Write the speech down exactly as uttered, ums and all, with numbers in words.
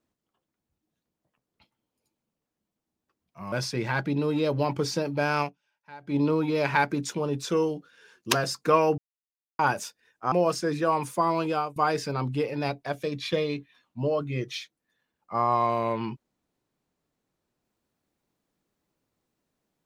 Uh, let's see. Happy New Year. one percent bound. Happy New Year. Happy twenty-two. Let's go. Uh, Moore says, yo, I'm following your advice and I'm getting that F H A mortgage. Um,